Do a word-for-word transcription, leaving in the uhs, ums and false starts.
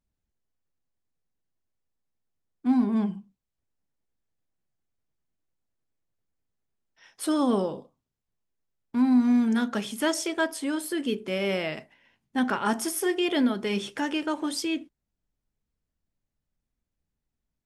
うんうん。そう。うんうん。なんか日差しが強すぎて、なんか暑すぎるので日陰が欲しい